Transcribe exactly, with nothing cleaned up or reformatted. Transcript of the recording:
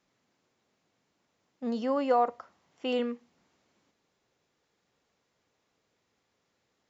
нью йорк фильм